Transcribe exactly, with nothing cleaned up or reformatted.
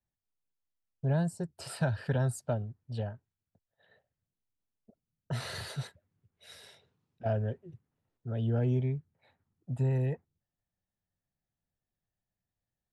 フランスってさ、フランスパンじゃん。あの、まあ、いわゆる。で、